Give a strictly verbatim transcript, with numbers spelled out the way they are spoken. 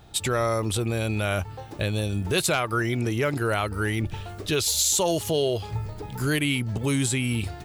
drums, and then uh, and then this Al Green, the younger Al Green, just soulful, gritty, bluesy